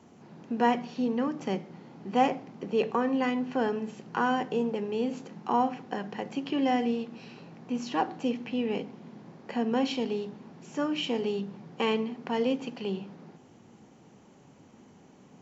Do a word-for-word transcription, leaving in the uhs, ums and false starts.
But he noted that the online firms are in the midst of a particularly disruptive period, commercially, socially and politically.